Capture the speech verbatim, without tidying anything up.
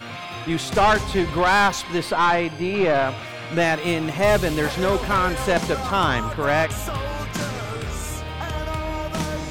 you start to grasp this idea that in heaven there's no concept of time, correct?